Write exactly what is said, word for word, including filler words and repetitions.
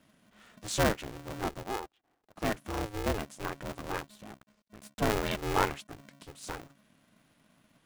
The surgeon, who had the watch, declared five minutes like over the watch, and sternly admonished them to keep silent.